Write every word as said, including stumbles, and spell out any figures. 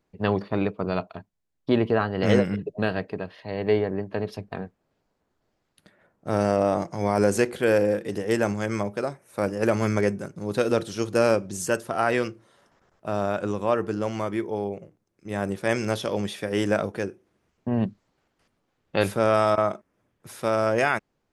ناوي تخلف ولا لأ؟ احكي لي كده عن العيلة اللي امم في دماغك كده الخيالية اللي انت نفسك تعملها. آه هو على ذكر العيلة مهمة وكده، فالعيلة مهمة جدا، وتقدر تشوف ده بالذات في أعين آه الغرب اللي هم بيبقوا يعني فاهم نشأوا مش في عيلة أو كده. امم حلو. ف فيعني